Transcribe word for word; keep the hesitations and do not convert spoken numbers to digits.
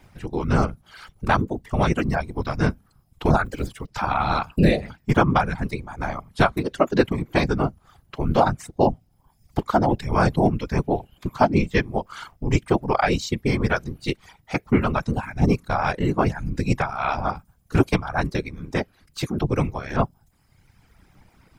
가지고는 남북 평화 이런 이야기보다는 돈 안 들어서 좋다. 네. 이런 말을 한 적이 많아요. 자, 그러니까 트럼프 대통령 입장에서는 돈도 안 쓰고 북한하고 대화에 도움도 되고 북한이 이제 뭐 우리 쪽으로 아이씨비엠이라든지 핵훈련 같은 거 안 하니까 일거양득이다. 그렇게 말한 적이 있는데 지금도 그런 거예요.